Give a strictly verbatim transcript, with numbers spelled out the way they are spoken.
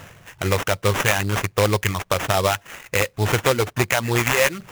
a los catorce años y todo lo que nos pasaba, eh, pues esto lo explica muy bien.